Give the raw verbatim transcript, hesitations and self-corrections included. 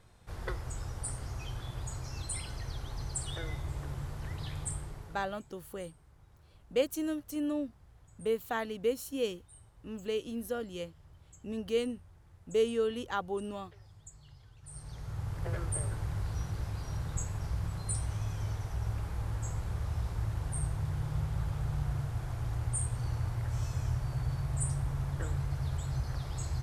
Balon tofue betinum tinum befali befie mvle inzolie nungen beyoli abonua